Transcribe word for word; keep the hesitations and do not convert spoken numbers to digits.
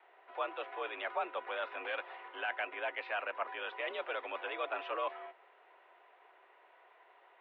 cuántos pueden y a cuánto puede ascender la cantidad que se ha repartido este año, pero como te digo, tan solo